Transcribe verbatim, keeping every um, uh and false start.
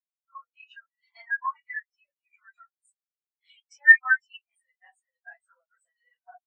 nature, and are not a guarantee of future returns. Terry Martin is an investment advisor representative of